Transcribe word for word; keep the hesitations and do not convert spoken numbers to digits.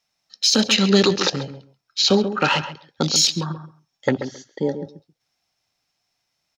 Such a little thing, so bright and small and still.